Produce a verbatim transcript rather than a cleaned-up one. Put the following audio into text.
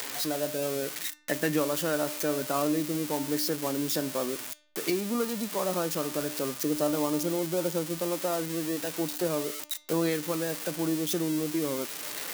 লাগাতে হবে, একটা জলাশয় রাখতে হবে, তাহলেই তুমি কমপ্লেক্সের পারমিশন পাবে। তো এইগুলো যদি করা হয় সরকারের তরফ থেকে, তাহলে মানুষের মধ্যে একটা সচেতনতা আসবে যে এটা করতে হবে, এবং এর ফলে একটা পরিবেশের উন্নতি হবে।